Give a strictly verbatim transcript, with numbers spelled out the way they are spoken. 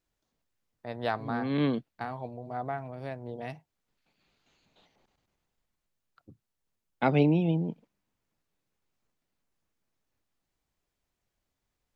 แม่นอืยำมากมเอาของมึงมาบ้างเพื่อนมีไหมเอาเพลงนี้เพลงนี้